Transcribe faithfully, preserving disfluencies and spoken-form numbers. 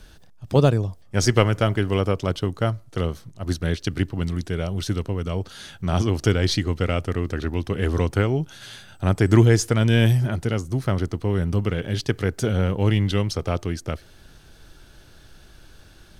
A podarilo. Ja si pamätám, keď bola tá tlačovka, teda, aby sme ešte pripomenuli, teda, už si to povedal, názov vtedajších operátorov, takže bol to Eurotel. A na tej druhej strane, a teraz dúfam, že to poviem dobre, ešte pred uh, Orangeom sa táto istá